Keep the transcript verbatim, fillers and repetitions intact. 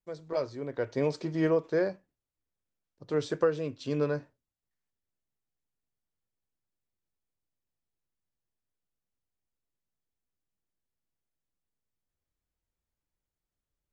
Mas o Brasil, né, cara? Tem uns que virou até pra torcer pra Argentina, né?